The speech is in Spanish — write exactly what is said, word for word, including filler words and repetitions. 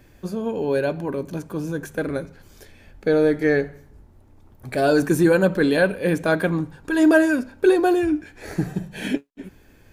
o era por otras cosas externas, pero de que cada vez que se iban a pelear estaba Carmen, peleen varios, peleen varios.